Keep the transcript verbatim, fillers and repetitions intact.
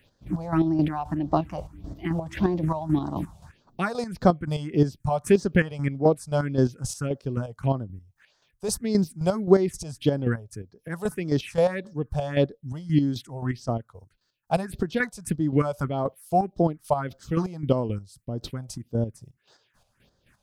we're only a drop in the bucket, and we're trying to role model. Eileen's company is participating in what's known as a circular economy. This means no waste is generated. Everything is shared, repaired, reused, or recycled. And it's projected to be worth about four point five trillion dollars by twenty thirty.